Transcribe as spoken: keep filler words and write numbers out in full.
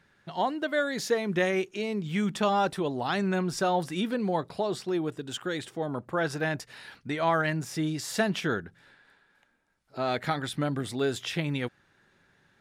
On the very same day in Utah, to align themselves even more closely with the disgraced former president, the R N C censured uh, Congress members Liz Cheney